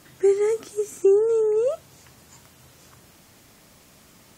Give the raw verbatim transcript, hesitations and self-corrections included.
Será que sim, Nenê?